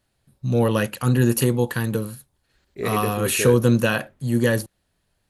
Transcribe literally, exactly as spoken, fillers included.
more like under the table kind of Yeah, he uh definitely show could. them that you guys